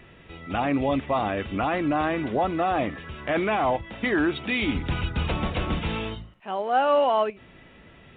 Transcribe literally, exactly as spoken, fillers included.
nine one five, nine nine one nine. And now, here's Dee. Hello, all